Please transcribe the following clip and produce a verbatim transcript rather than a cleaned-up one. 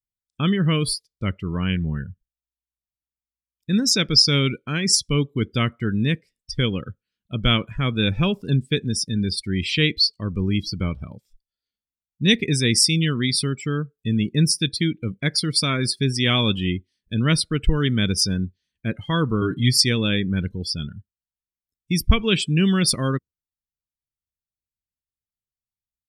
I'm your host, Doctor Ryan Moyer. In this episode, I spoke with Doctor Nick Tiller about how the health and fitness industry shapes our beliefs about health. Nick is a senior researcher in the Institute of Exercise Physiology and Respiratory Medicine at Harbor U C L A Medical Center. He's published numerous articles